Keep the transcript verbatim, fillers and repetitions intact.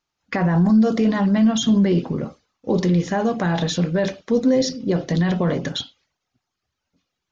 Cada mundo tiene al menos un vehículo, utilizado para resolver puzles y obtener boletos.